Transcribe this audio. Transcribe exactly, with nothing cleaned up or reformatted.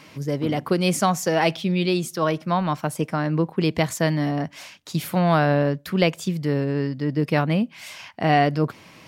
Vous avez la connaissance accumulée historiquement, mais enfin, c'est quand même beaucoup les personnes euh, qui font euh, tout l'actif de, de, de Kearney. Euh, donc,